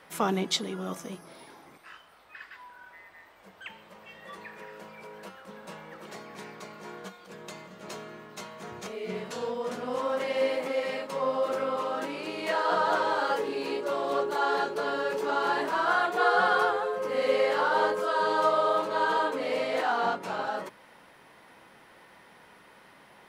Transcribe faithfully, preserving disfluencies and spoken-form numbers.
financially wealthy.